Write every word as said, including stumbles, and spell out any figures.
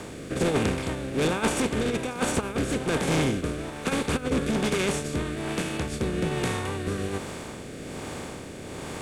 เวลา สิบนาฬิกาสามสิบนาทีทางไทย พี บี เอส